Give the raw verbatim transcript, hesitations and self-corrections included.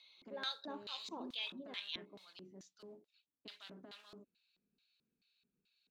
Lo que ayudaría, como dices tú, que partamos